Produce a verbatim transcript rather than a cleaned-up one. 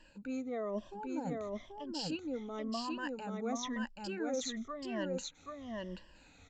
Be there, oh, be there, oh, and she knew my and mama knew and my was her dearest, dearest friend. friend.